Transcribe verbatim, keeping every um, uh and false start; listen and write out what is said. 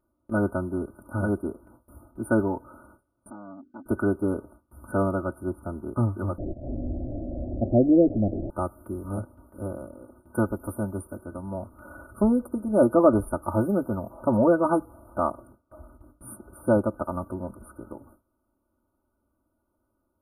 投げたんで、投げて、で最後、うん、やってくれて、サヨナラ勝ちできたんで、うん、よかったです。タイブレークまで行ったっていうね、はい、えー、トヨペット戦でしたけども、雰囲気的にはいかがでしたか？初めての、多分親が入った試合だったかなと思うんですけど。